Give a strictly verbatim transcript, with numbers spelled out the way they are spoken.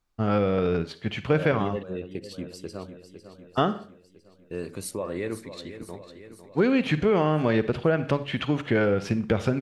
Euh, ce que tu Euh, préfères, hein. réel et fictif, c'est ça? Hein? Euh, que ce soit réel ou fictif, non? Oui, oui, tu peux, hein. Moi, il n'y a pas de problème. Tant que tu trouves que c'est une personne